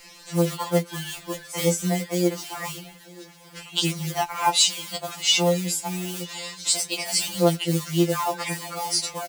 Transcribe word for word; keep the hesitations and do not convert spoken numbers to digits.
Move quickly, so this method is right. Give me the option of a shorter speed, just because you want to read all chemicals to